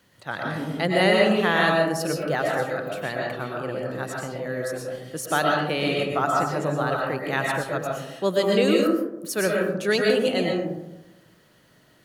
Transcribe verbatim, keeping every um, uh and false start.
time. And then we had the sort of gastropub trend come, you know, in the past ten years. And the Spotted Pig in Boston has a lot of great gastropubs. Well, the new sort of drinking and